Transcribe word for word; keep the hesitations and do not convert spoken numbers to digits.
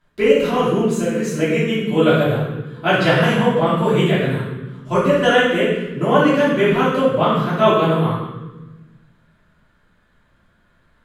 ᱯᱮ ᱫᱷᱟᱣ room service ᱞᱟᱹᱜᱤᱫ ᱤᱧ ᱠᱚᱞ ᱟᱠᱟᱫᱟ ᱟᱨ ᱡᱟᱦᱟᱸᱭ ᱦᱚᱸ ᱵᱟᱝᱠᱚ ᱦᱮᱡ ᱟᱠᱟᱱᱟ ᱾ ᱦᱳᱴᱮᱞ ᱫᱟᱨᱟᱭᱛᱮ ᱱᱚᱶᱟ ᱞᱮᱠᱟᱱ ᱵᱮᱣᱦᱟᱨ ᱫᱚ ᱵᱟᱝ ᱦᱟᱛᱟᱣ ᱜᱟᱱᱚᱜᱼᱟ ᱾